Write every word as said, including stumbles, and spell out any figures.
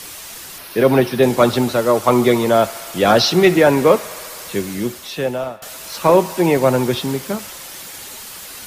여러분의 주된 관심사가 환경이나 야심에 대한 것, 즉 육체나 사업 등에 관한 것입니까?